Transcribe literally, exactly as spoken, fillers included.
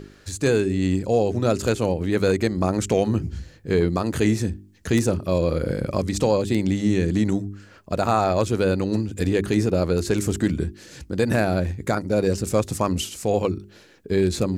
eksisteret i over et hundrede og halvtreds år. Vi har været igennem mange storme, øh, mange krise, kriser, og, og vi står også egentlig lige, lige nu. Og der har også været nogle af de her kriser, der har været selvforskyldte. Men den her gang, der er det altså først og fremmest forhold, øh, som